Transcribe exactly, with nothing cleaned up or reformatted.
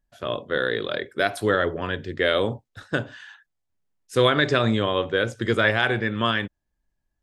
felt very like, that's where I wanted to go. So why am I telling you all of this? Because I had it in mind.